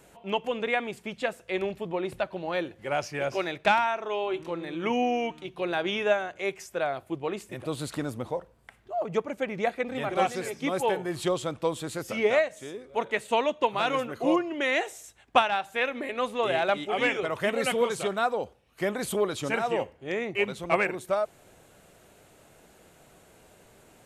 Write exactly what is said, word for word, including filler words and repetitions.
no pondría mis fichas en un futbolista como él. Gracias. Y con el carro, y con el look, y con la vida extra futbolística. Entonces, ¿quién es mejor? No, yo preferiría a Henry Martín en mi equipo. ¿No es tendencioso entonces esa? Sí es, ¿sí? Porque solo tomaron no es un mes para hacer menos lo de y, Alan y, Pulido. A ver, pero Henry estuvo cosa. lesionado. Henry estuvo lesionado. Sergio, eh, por eso no a ver, estar.